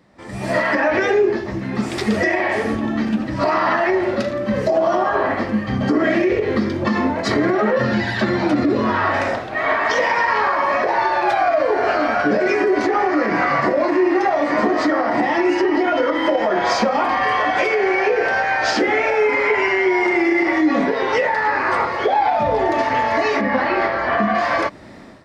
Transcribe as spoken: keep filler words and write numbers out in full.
Seven, six, five, four, three, two, one. Yeah! Ladies and gentlemen, boys and girls, put your hands together for Chuck E. Cheese! Yeah! Woo! Hey, everybody.